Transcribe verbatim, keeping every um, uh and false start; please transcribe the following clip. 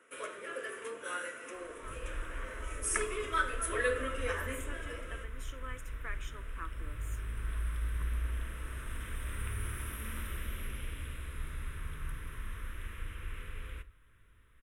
원래 그렇게 안 했어요. Of initialized fractional calculus.